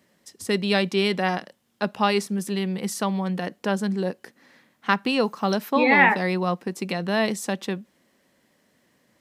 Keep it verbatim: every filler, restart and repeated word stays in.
So the idea that a pious Muslim is someone that doesn't look happy or colourful yeah. or very well put together is such a